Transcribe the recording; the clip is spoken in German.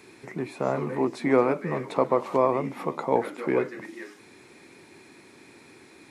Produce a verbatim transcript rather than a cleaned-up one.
sein, wo Zigaretten und Tabakwaren verkauft werden.